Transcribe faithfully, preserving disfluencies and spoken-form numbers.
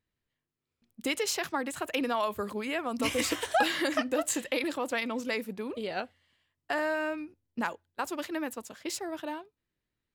Dit is zeg maar, dit gaat een en al over roeien. Want dat is, dat is het enige wat wij in ons leven doen. Ja. Um, nou, laten we beginnen met wat we gisteren hebben gedaan.